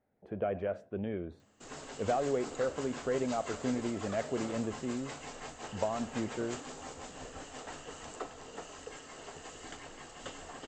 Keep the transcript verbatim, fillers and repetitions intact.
to digest the news. Evaluate carefully trading opportunities in equity indices, bond futures,